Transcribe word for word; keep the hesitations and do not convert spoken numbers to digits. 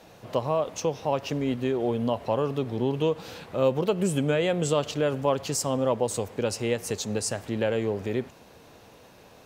Daha çox hakim idi, oyununu aparırdı, qururdu. Burada düzdür, müəyyən müzakirələr var ki, Samir Abbasov biraz heyət seçimində səhvliklərə yol verib.